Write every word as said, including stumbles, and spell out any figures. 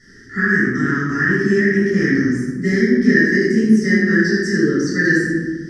Hi, on our body care and candles. Then get a fifteen step bunch of tulips for just